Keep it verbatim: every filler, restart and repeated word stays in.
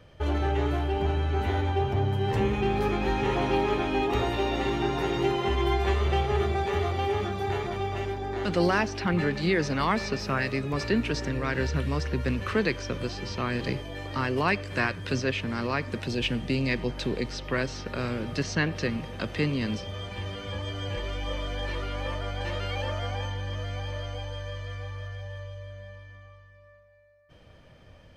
For the last hundred years in our society, the most interesting writers have mostly been critics of the society. I like that position. I like the position of being able to express uh, dissenting opinions.